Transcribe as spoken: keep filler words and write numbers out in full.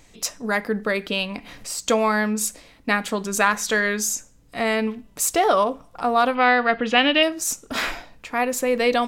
record-breaking storms, natural disasters, and still, a lot of our representatives try to say they don't